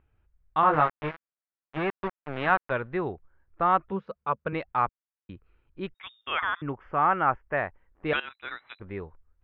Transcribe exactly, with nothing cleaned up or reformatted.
हालांकि जे तुस नेहा करदे ओ तां तुस अपने आप गी इक नुकसान आस्तै त्यार करी सकदे ओ।